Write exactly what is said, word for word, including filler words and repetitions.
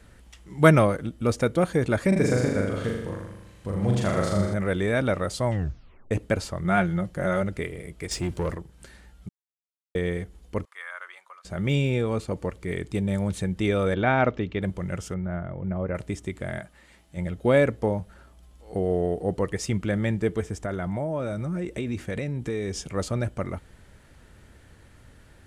Bueno, los tatuajes, la gente se hace tatuajes por, por muchas razones. En realidad la razón es personal, ¿no? Cada uno que, que sí, por, eh, por quedar bien con los amigos o porque tienen un sentido del arte y quieren ponerse una, una obra artística en el cuerpo. O, o porque simplemente pues está la moda, ¿no? Hay, hay diferentes razones por las